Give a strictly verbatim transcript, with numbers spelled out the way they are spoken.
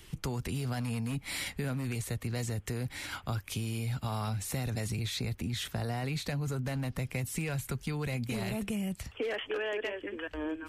Tóth Éva néni, ő a művészeti vezető, aki a szervezésért is felel. Isten hozott benneteket, sziasztok, jó reggelt! Jó reggelt! Sziasztok, jó reggelt!